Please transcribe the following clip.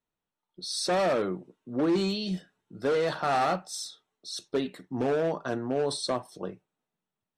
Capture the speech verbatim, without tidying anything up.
So we, their hearts, speak more and more softly.